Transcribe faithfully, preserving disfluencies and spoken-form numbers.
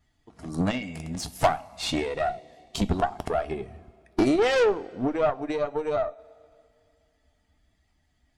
Lanes fight shit out. Keep it locked right here. Yo, what up, what up, what up?